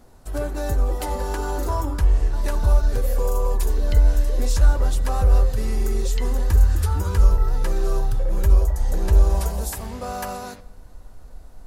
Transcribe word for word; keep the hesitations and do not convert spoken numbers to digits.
Perder o rumo, teu corpo é fogo, me chamas para o abismo. Mulou, mulou, mulou, mulou, no samba.